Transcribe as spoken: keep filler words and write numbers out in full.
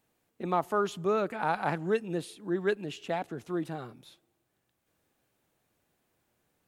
In my first book, I, I had written this, rewritten this chapter three times.